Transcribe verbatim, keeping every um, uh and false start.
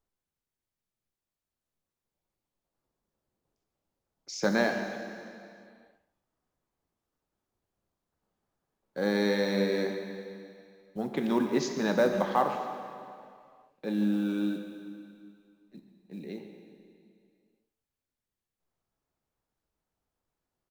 سناء. آه ممكن نقول اسم نبات بحرف ال الايه